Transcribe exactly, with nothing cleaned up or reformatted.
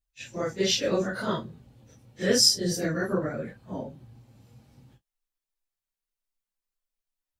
for a fish to overcome. This is their river road home.